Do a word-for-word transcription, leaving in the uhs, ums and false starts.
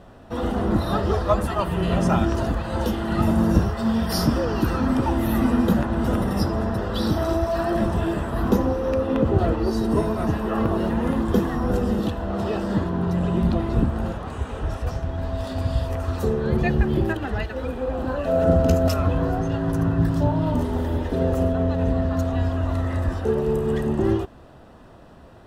Kommst du noch viel besser?